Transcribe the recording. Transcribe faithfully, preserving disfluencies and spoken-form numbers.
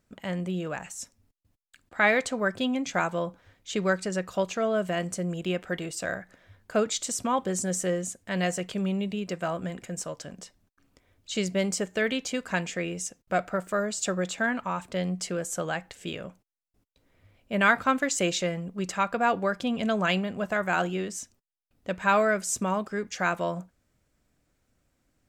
and the U S. Prior to working in travel, she worked as a cultural event and media producer, coach to small businesses, and as a community development consultant. She's been to thirty-two countries, but prefers to return often to a select few. In our conversation, we talk about working in alignment with our values, the power of small group travel,